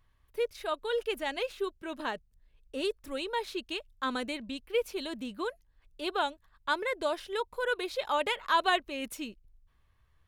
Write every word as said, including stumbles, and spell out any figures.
উপস্থিত সকলকে জানাই সুপ্রভাত। এই ত্রৈমাসিকে আমাদের বিক্রি ছিল দ্বিগুণ এবং আমরা দশ লক্ষরও বেশি অর্ডার আবার পেয়েছি।